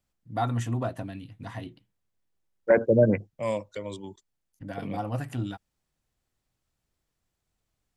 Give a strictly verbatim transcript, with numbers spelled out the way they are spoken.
بعد ما شالوه بقى تمانية، ده حقيقي. بقت ثمانية. اه كان مظبوط. ده تمام. معلوماتك